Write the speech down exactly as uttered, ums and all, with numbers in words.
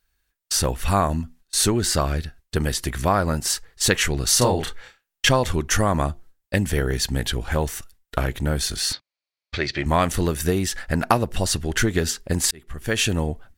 self-harm, suicide, domestic violence, sexual assault, childhood trauma, and various mental health diagnoses. Please be mindful of these and other possible triggers and seek professional